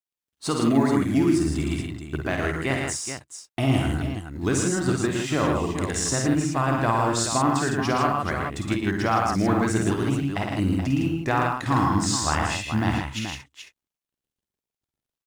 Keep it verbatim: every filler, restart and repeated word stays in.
So the more you use Indeed, the better it gets. And listeners of this show will get a seventy-five dollars sponsored job credit to get your jobs more visibility at Indeed dot com slash match.